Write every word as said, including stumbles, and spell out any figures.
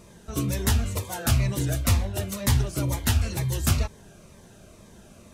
Ojalá que no se acaben de nuestros aguacates, la cosecha.